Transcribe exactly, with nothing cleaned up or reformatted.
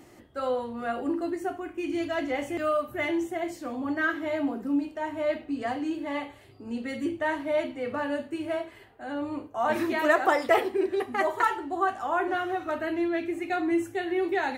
तो उनको भी सपोर्ट कीजिएगा। जैसे जो फ्रेंड्स है, श्रोमोना है, मधुमिता है, पियाली है, निवेदिता है, देवारती है, और क्या पूरा पलटन बहुत बहुत और नाम है, पता नहीं मैं किसी का मिस कर रही हूँ क्या।